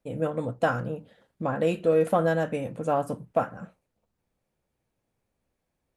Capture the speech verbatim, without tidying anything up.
也没有那么大，你买了一堆放在那边也不知道怎么办啊。